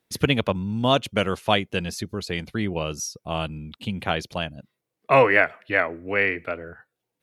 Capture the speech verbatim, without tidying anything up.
he's putting up a much better fight than his Super Saiyan three was on King Kai's planet. Oh, yeah. Yeah, way better.